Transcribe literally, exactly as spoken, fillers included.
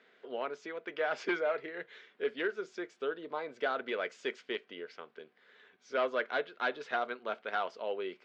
want to see what the gas is out here. If yours is six thirty, mine's got to be like six fifty or something. So I was like, I just, I just haven't left the house all week.